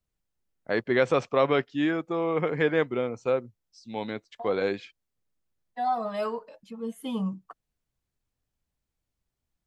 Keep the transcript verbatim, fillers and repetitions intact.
Aí pegar essas provas aqui, eu tô relembrando, sabe? Esse momento de colégio. Não, eu, tipo assim,